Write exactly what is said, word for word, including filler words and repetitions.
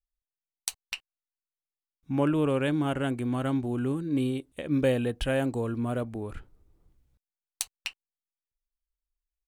moluorore mar rangi marambulu ni mbele triangle marabuor